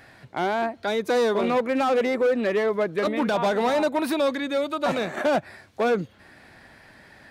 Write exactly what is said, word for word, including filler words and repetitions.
કઈ ચાહે નોકરી ના કરી કોઈ નરે બુઢા ભાગમાં એને કોણ નોકરી દેવું તો તને કોઈ